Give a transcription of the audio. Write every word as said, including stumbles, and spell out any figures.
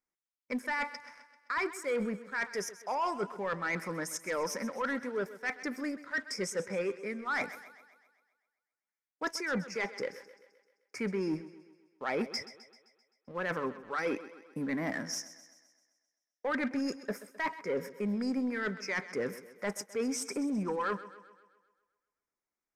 In fact, I'd say we practice all the core mindfulness skills in order to effectively participate in life. What's your objective? To be right, whatever right even is, or to be effective in meeting your objective that's based in your